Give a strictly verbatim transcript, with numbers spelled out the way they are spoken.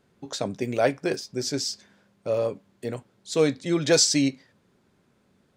look something like this. This is, uh, you know, so it, you'll just see